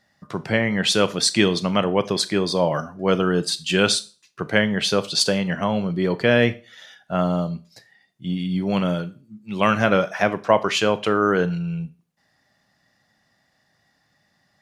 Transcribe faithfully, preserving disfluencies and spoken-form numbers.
preparing yourself with skills, no matter what those skills are, whether it's just preparing yourself to stay in your home and be okay. Um, you, you want to learn how to have a proper shelter and